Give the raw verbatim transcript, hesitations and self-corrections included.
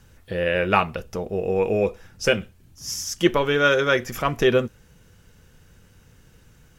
eh, landet. Och, och, och, och sen skippar vi iväg till framtiden.